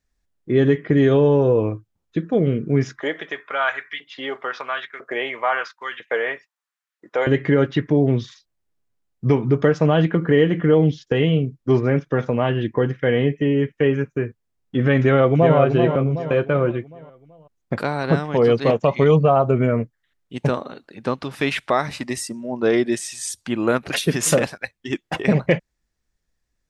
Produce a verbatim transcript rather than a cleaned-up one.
E ele criou, tipo, um, um script para repetir o personagem que eu criei em várias cores diferentes. Então ele criou, tipo, uns. Do, do personagem que eu criei, ele criou uns cem duzentos personagens de cor diferente e fez esse. E vendeu em alguma loja aí que eu não sei até hoje qual que Caramba, foi. então, Eu tu- só, só foi usado mesmo. então, então tu fez parte desse mundo aí, desses pilantras que fizeram N F T lá.